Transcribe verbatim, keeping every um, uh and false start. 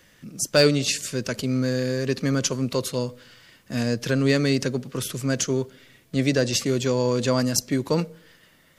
spełnić w takim rytmie meczowym to, co trenujemy i tego po prostu w meczu nie widać, jeśli chodzi o działania z piłką.